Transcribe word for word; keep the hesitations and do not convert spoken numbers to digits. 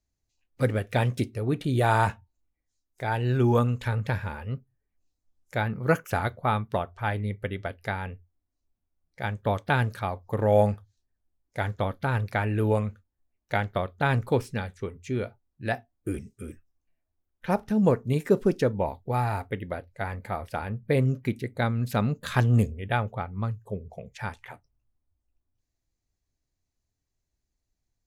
ปฏิบัติการจิตวิทยาการลวงทางทหารการรักษาความปลอดภัยในปฏิบัติการการต่อต้านข่าวกรองการต่อต้านการลวงการต่อต้านโฆษณาชวนเชื่อและอื่นๆครับทั้งหมดนี้ก็เพื่อจะบอกว่าปฏิบัติการข่าวสารเป็นกิจกรรมสำคัญหนึ่งในด้านความมั่นคงของชาติครับ